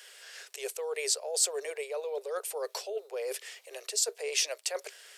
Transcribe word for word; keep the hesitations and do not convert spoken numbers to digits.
The authorities also renewed a yellow alert for a cold wave in anticipation of temperatures.